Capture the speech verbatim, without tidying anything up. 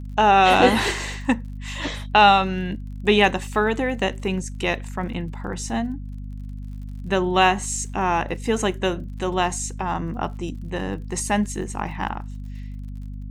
Uh, um, but yeah, the further that things get from in person, the less uh, it feels like the the less um, of the, the the senses I have.